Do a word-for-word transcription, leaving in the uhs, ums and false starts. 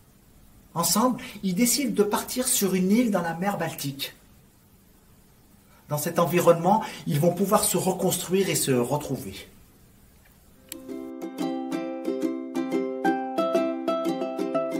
Ensemble, ils décident de partir sur une île dans la mer Baltique. Dans cet environnement, ils vont pouvoir se reconstruire et se retrouver.